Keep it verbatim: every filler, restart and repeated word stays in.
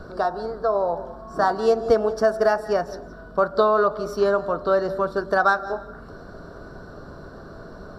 Cabildo saliente, muchas gracias por todo lo que hicieron, por todo el esfuerzo, el trabajo.